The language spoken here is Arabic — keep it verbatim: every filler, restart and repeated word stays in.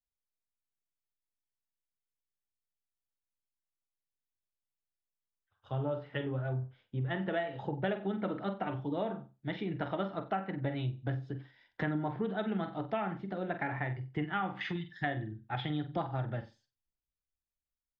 خلاص حلو قوي. يبقى انت بقى خد بالك وانت بتقطع الخضار، ماشي، انت خلاص قطعت البانيه، بس كان المفروض قبل ما تقطعه، نسيت اقول لك على حاجه، تنقعه في شويه خل عشان يتطهر بس.